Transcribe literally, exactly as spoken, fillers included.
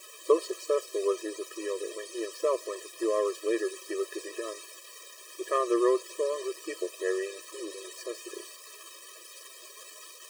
So successful was his appeal that when he himself went a few hours later to see what could be done, he found the road thronged with people carrying food and necessities.